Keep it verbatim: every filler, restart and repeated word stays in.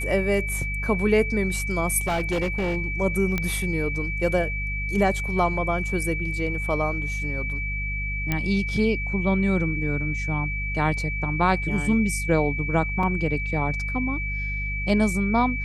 evet, kabul etmemiştin asla, gerek olmadığını düşünüyordun ya da ilaç kullanmadan çözebileceğini falan düşünüyordun. Yani iyi ki kullanıyorum diyorum şu an gerçekten. Belki Yani uzun bir süre oldu, bırakmam gerekiyor artık ama en azından